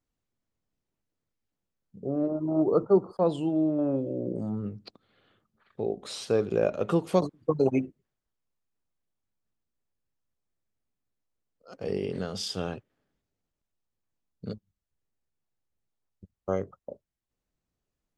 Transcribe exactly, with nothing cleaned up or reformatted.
O, aquele que faz o. Pô, sei lá. Aquele que faz o John Wick. Aí, não sei. Não sei.